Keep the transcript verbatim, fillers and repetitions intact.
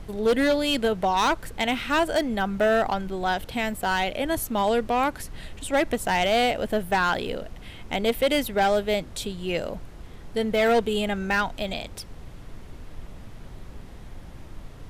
literally the box, and it has a number on the left hand side in a smaller box just right beside it with a value, and if it is relevant to you, then there will be an amount in it.